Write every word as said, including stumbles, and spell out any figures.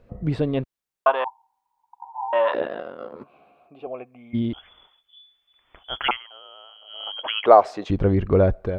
bisogna entrare eh, diciamo le di classici tra virgolette.